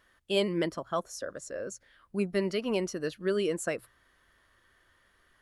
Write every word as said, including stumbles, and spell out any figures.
in mental health services. We've been digging into this really insightful